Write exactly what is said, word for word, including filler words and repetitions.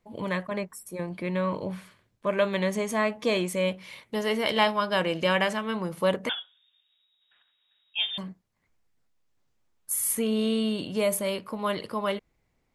una conexión que uno, uf, por lo menos esa que dice, no sé, si la de Juan Gabriel de Abrázame muy fuerte. Sí, y ese como el, como el